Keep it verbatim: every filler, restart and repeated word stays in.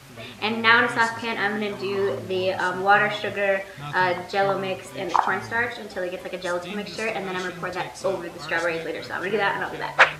And now in a saucepan, I'm going to do the um, water, sugar, uh, jello mix, and the cornstarch until it gets like a gelatin mixture, and then I'm going to pour that over the strawberries later. So I'm going to do that and I'll be back.